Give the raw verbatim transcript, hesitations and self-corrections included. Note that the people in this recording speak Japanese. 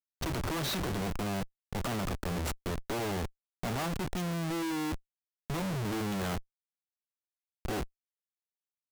ちょっと詳しいこと僕も分からなかったんですけど、マーケティングの分野を